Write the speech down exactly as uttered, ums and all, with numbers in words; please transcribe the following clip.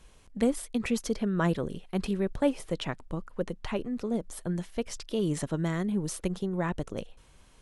This interested him mightily, and he replaced the checkbook with the tightened lips and the fixed gaze of a man who was thinking rapidly.